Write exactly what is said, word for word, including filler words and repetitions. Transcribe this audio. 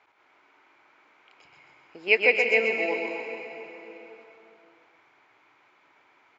Екатеринбург.